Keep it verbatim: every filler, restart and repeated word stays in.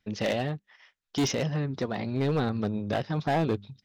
mình sẽ chia sẻ thêm cho bạn nếu mà mình đã khám phá được